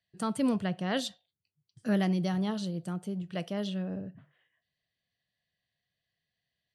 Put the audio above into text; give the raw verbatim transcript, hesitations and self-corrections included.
teinter mon plaquage. Euh, l'année dernière, j'ai teinté du plaquage... Euh,